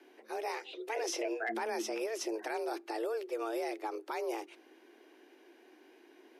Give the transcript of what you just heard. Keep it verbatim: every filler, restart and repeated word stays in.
Ahora, ¿van a, se, ¿van a seguir centrando hasta el último día de campaña